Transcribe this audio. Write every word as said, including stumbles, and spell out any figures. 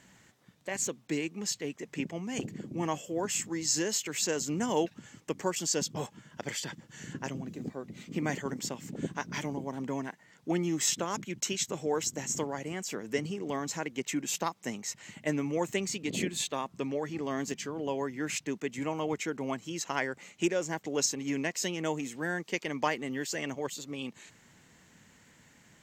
That's a big mistake that people make. When a horse resists or says no, the person says, oh, I better stop. I don't want to get him hurt. He might hurt himself. I, I don't know what I'm doing. When you stop, you teach the horse that's the right answer. Then he learns how to get you to stop things. And the more things he gets you to stop, the more he learns that you're lower, you're stupid, you don't know what you're doing, he's higher, he doesn't have to listen to you. Next thing you know, he's rearing, kicking, and biting, and you're saying the horse is mean.